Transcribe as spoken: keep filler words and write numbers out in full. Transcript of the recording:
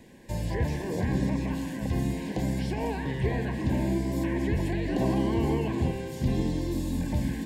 So I can, I can take a